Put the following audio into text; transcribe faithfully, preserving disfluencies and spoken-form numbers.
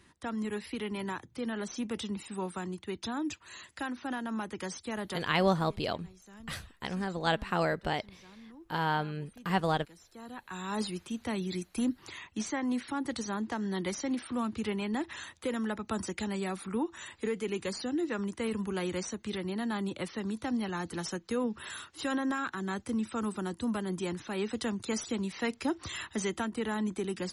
tamin'ireo firenena tena lasibatry ny fiovaovan'ny toetrandro ka ny fanana Madagasikara. And I will help you. I don't have a lot of power, but um, I have a lot of... azo ity tahiry ity. Isan'ny fantatra zany tamin'ny nandraisany filoham-pirenena tena milapa-panjakana iavoloha ireo delegasion avy amin'ny tahirim-bola iraisam-pirenena na ny F M I tamin'ny alahady lasa teo. Fionana anatin'ny fanaovana tomba nandian'ny faefatra mikasika ny F E C izay tanterahan'ny delegasion